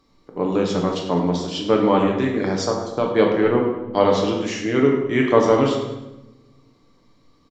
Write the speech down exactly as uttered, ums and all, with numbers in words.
Vallahi sana aç kalmasın. Şimdi ben maliyedeyim ya, hesap kitap yapıyorum. Parasını düşünüyorum. İyi kazanır.